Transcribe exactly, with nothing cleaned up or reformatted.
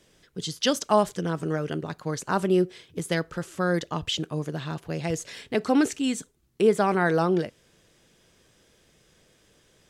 which is just off the Navan Road on Black Horse Avenue, is their preferred option over the halfway house. Now, Come and Skis is on our long list.